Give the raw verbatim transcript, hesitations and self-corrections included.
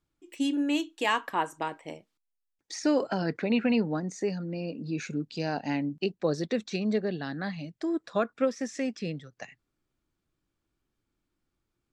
Theme में क्या खास बात है? सो अ, ट्वेंटी ट्वेंटी वन से हमने ये शुरू किया एंड एक पॉजिटिव चेंज अगर लाना है तो थॉट प्रोसेस से ही चेंज होता है।